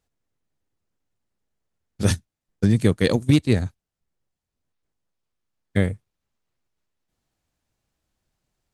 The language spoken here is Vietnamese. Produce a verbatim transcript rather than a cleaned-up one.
Giống như kiểu cái ốc vít ấy à? Ừ.